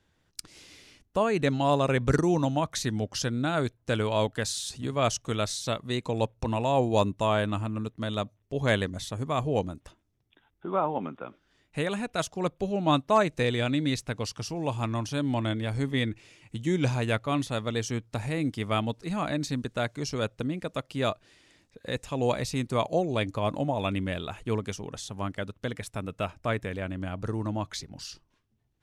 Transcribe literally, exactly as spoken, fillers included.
Taidemaalari Bruno Maximuksen näyttely aukesi Jyväskylässä viikonloppuna lauantaina. Hän on nyt meillä puhelimessa. Hyvää huomenta. Hyvää huomenta. Hei, lähdetään kuule puhumaan taiteilijanimistä, koska sullahan on semmoinen ja hyvin jylhä ja kansainvälisyyttä henkivää, mutta ihan ensin pitää kysyä, että minkä takia et halua esiintyä ollenkaan omalla nimellä julkisuudessa, vaan käytät pelkästään tätä taiteilijanimeä Bruno Maximus?